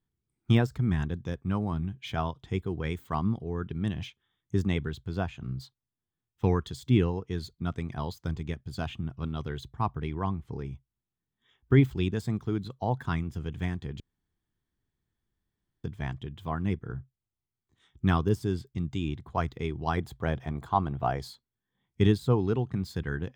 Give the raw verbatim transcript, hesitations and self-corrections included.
He has commanded that no one shall take away from or diminish his neighbor's possessions. For to steal is nothing else than to get possession of another's property wrongfully. Briefly, this includes all kinds of advantage, advantage of our neighbor. Now this is indeed quite a widespread and common vice. It is so little considered